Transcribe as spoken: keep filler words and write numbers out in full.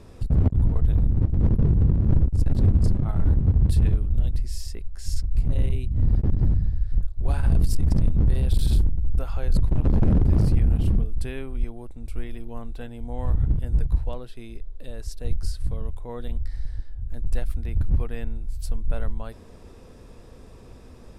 Recording settings are to ninety-six K, W A V sixteen bit, the highest quality this unit will do. You wouldn't really want any more in the quality uh, stakes for recording, and definitely could put in some better mic